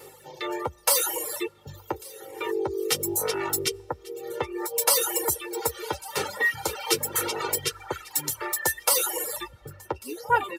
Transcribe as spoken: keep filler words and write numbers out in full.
You said